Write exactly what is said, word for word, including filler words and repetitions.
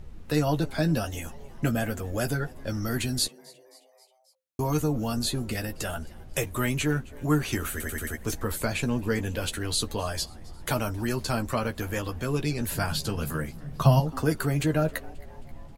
They all depend on you. No matter the weather, emergency, you're the ones who get it done. At Grainger, we're here for you with professional-grade industrial supplies. Count on real-time product availability and fast delivery. Call click grainger dot com.